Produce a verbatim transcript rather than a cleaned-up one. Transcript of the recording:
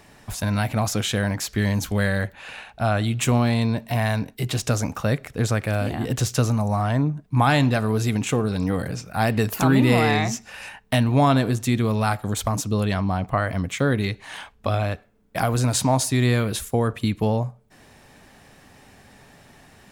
And I can also share an experience where uh, you join and it just doesn't click. There's like a, yeah. it just doesn't align. My endeavor was even shorter than yours. I did Tell three days more. And one, it was due to a lack of responsibility on my part and maturity. But I was in a small studio. It was four people.